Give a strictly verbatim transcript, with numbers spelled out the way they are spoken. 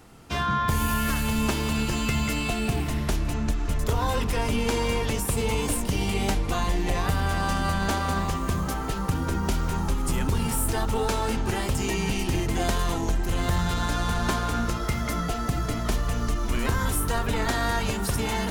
Только Елисейские поля, где мы с тобой бродили до утра, мы оставляем в сердце